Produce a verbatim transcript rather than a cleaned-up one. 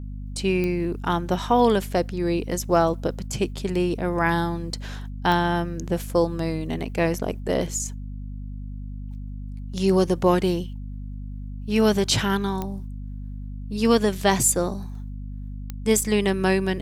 to um, the whole of February as well, but particularly around um, the full moon, and it goes like this. You are the body, you are the channel, you are the vessel. This lunar moment